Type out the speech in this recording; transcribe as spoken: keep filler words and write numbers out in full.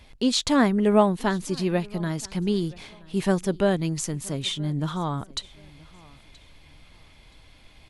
Each time Laurent fancied he recognized Camille, he felt a burning sensation in the heart.